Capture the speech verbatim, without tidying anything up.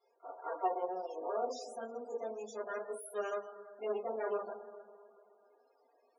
academiilor și să nu putem niciodată să ne uităm la